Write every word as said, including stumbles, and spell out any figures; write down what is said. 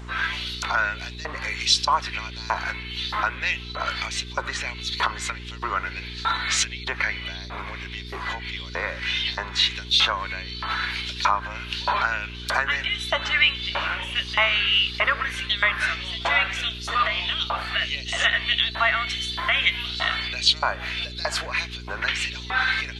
Uh, and then it started like that, and, and then uh, I said, well, this album's becoming something for everyone, and then Sunita came back and wanted to be a bit poppy on it, and she done Sade, a cover, um, and then... I guess they're doing things that they, they don't want to sing their own songs, they're doing songs that they love, that, yes. that, that, by artists that they admire. That's right, that, that's what happened, and they said, oh, you know,